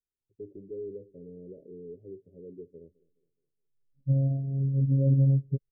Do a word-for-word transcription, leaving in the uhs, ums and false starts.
كنت الجو ده فأنا لا ما بحبش الحاجات دي صراحة.